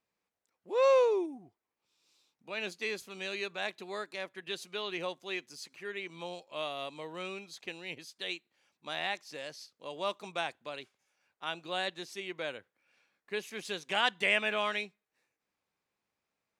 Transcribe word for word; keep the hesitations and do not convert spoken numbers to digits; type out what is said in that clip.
Woo! Buenos dias, familia. Back to work after disability, hopefully, if the security mo- uh, maroons can reinstate my access. Well, welcome back, buddy. I'm glad to see you better. Christopher says, God damn it, Arnie.